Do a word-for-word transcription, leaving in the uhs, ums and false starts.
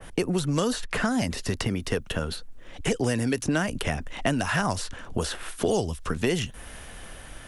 It was most kind to Timmy Tiptoes. It lent him its nightcap, and the house was full of provision.